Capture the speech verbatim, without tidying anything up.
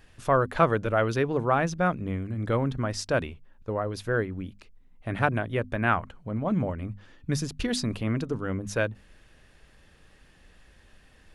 far recovered that I was able to rise about noon and go into my study, though I was very weak, and had not yet been out, when one morning Missus Pearson came into the room and said,